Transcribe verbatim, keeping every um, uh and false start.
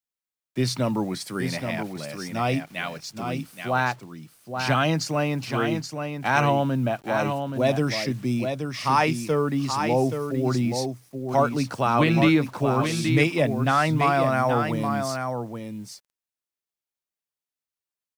This number was three this and a half was last three night. Half now it's three night. Flat. Now it's three flat. Giants laying three. Giants laying three. At home in MetLife. At home in Weather MetLife. should be Weather should high thirties, low forties, low forties, partly cloudy, windy partly of course. Windy, of course. Yeah, nine mile an hour winds. Nine mile an hour winds.